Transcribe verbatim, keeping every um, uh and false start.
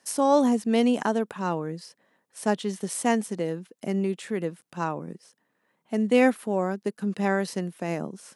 Soul has many other powers, such as the sensitive and nutritive powers, and therefore the comparison fails.